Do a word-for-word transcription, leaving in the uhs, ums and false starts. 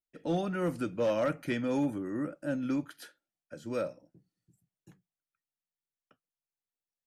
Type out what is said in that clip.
The owner of the bar came over and looked as well.